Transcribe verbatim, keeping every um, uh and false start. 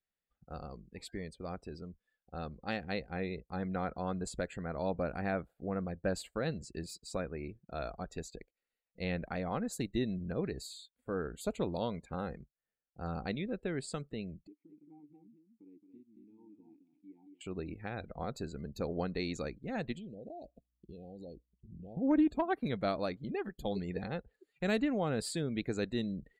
um, experience with autism. Um, I, I, I, I'm not on the spectrum at all, but I have one of my best friends is slightly uh, autistic. And I honestly didn't notice for such a long time. Uh, I knew that there was something different about him, but I didn't know that he actually had autism until one day he's like, yeah, did you know that? You know, I was like, no, what are you talking about? Like, you never told me that. And I didn't want to assume because I didn't